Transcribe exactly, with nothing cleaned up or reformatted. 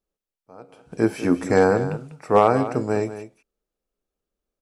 But if you can, try to make